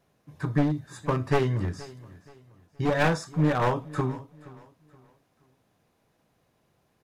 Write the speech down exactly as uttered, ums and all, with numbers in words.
to be spontaneous. He asked me out to